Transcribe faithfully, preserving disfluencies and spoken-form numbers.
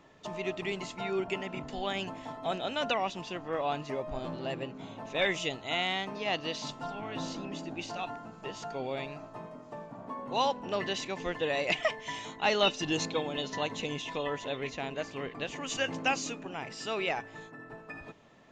Video today in this video we're gonna be playing on another awesome server on zero point eleven version, and yeah, this floor seems to be stopped discoing. Well, no disco for today. I love the disco when it's like changed colors every time. That's that's that's, that's super nice. So yeah,